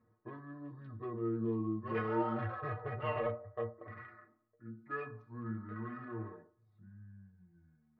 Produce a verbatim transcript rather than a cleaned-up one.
E cazzo, voglio... Sì.